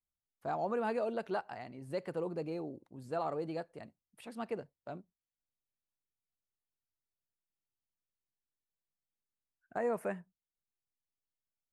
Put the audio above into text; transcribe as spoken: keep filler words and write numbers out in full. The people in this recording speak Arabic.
فاهم؟ عمري ما هاجي اقول لك لا، يعني ازاي الكتالوج ده جه و- وازاي العربيه دي جت، يعني مفيش حاجه اسمها كده، فاهم؟ ايوه فاهم.